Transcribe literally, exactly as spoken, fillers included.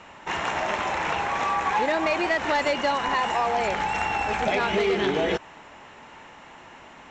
You know, maybe that's why they don't have all eight. This is not big enough.